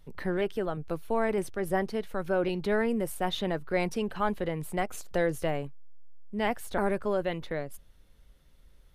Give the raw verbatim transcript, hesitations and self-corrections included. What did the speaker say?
curriculum before it is presented for voting during the session of granting confidence next Thursday. Next article of interest.